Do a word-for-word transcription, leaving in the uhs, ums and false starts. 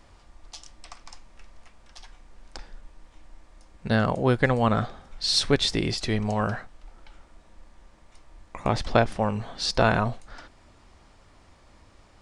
Now we're going to want to switch these to a more cross-platform style.